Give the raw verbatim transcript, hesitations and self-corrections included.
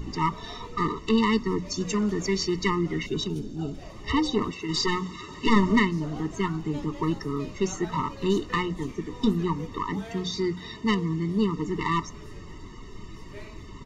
比较呃 A I 的集中的这些教育的学校里面，开始有学生用奈能的这样的一个规格去思考 A I 的这个应用端，就是奈能的 Neo 的这个 App